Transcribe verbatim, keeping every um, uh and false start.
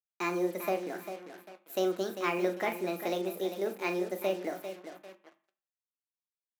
and use the set flow. Same thing, add loop cuts, then select this each loop and use the set flow.